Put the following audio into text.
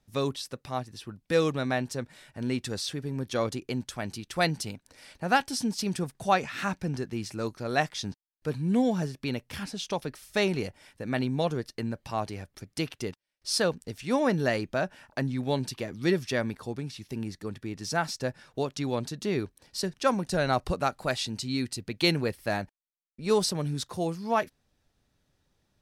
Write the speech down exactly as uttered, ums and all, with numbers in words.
vote as the party that would build momentum and lead to a sweeping majority in twenty twenty. Now, that doesn't seem to have quite happened at these local elections, but nor has it been a catastrophic failure that many moderates in the party have predicted. So, if you're in Labour and you want to get rid of Jeremy Corbyn because you think he's going to be a disaster, what do you want to do? So, John McTernan, I'll put that question to you to begin with then. You're someone who's called right